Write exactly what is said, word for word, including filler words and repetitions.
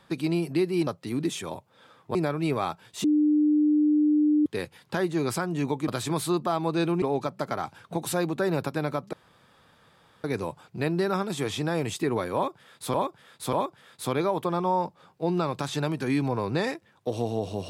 的にレディーだって言うでしょ。になるにはって体重がさんじゅうごキロ、私もスーパーモデルに多かったから国際舞台には立てなかっただけど、年齢の話はしないようにしてるわよ。そそそれが大人の女のたしなみというものをね、おほほほ